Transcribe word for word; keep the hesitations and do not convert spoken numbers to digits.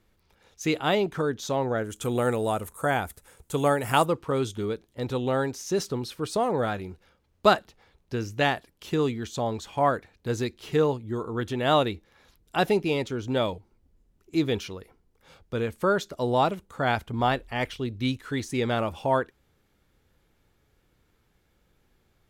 See, I encourage songwriters to learn a lot of craft, to learn how the pros do it, and to learn systems for songwriting. But does that kill your song's heart? Does it kill your originality? I think the answer is no, eventually. But at first, a lot of craft might actually decrease the amount of heart